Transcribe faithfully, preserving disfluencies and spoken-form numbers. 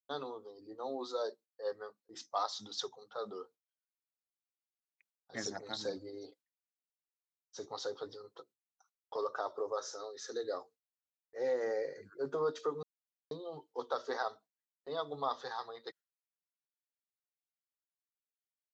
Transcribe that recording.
na nuvem, ele não usa é, espaço do seu computador. Aí você consegue, você consegue fazer, colocar a aprovação, isso é legal. É, eu estou te perguntando, tem outra ferramenta, tem alguma ferramenta